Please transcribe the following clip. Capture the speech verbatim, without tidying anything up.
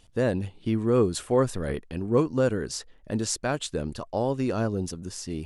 Then he rose forthright and wrote letters and dispatched them to all the islands of the sea.